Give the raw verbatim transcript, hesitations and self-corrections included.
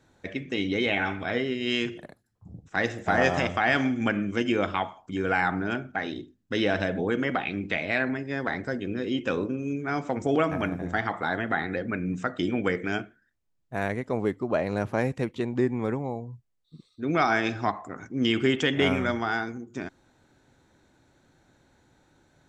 Kiếm tiền dễ dàng không phải phải phải phải, Ờ, phải mình phải vừa học vừa làm nữa, tại bây giờ thời buổi mấy bạn trẻ, mấy cái bạn có những cái ý tưởng nó phong phú lắm, mình cũng phải à, học lại mấy bạn để mình phát triển công việc nữa. à cái công việc của bạn là phải theo trending mà đúng không? Đúng rồi, hoặc nhiều khi trending là À, mà